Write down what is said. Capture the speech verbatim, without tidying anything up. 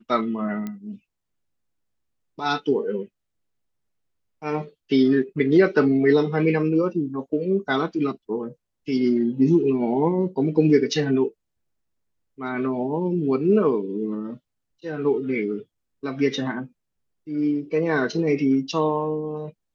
tầm uh, ba tuổi rồi. À, thì mình nghĩ là tầm mười lăm hai mươi năm nữa thì nó cũng khá là tự lập rồi. Thì ví dụ nó có một công việc ở trên Hà Nội mà nó muốn ở trên Hà Nội để làm việc chẳng hạn, thì cái nhà ở trên này thì cho